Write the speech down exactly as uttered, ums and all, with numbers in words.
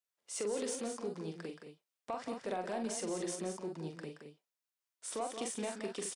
Село лесной клубникой. Пахнет пирогами село лесной клубникой. Сладкий с мягкой кислотой.